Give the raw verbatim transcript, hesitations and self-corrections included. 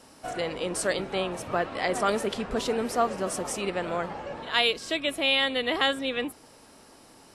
In, in certain things, but as long as they keep pushing themselves, they'll succeed even more. I shook his hand and it hasn't even